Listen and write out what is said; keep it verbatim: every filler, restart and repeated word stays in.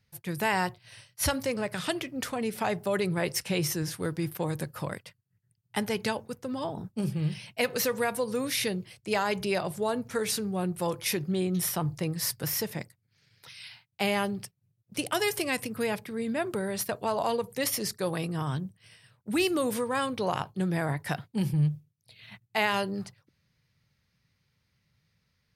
After that, something like one hundred twenty-five voting rights cases were before the court, and they dealt with them all. Mm-hmm. It was a revolution. The idea of one person, one vote should mean something specific. And the other thing I think we have to remember is that while all of this is going on, we move around a lot in America. Mm-hmm. And